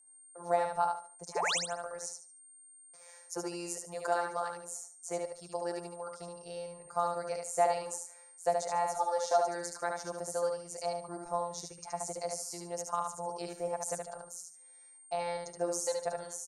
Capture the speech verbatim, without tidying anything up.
ramp up the testing numbers. So these new guidelines say that people living and working in congregate settings, such as homeless shelters, correctional facilities, and group homes, should be tested as soon as possible if they have symptoms. And those symptoms